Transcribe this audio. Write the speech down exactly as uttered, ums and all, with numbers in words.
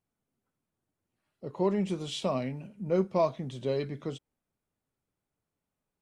According to the sign, no parking today because